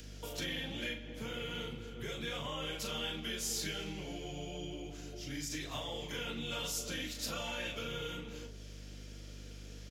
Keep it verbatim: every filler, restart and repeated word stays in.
Den Lippen gönn dir heute ein bisschen Ruhe. Schließ die Augen, lass dich treiben.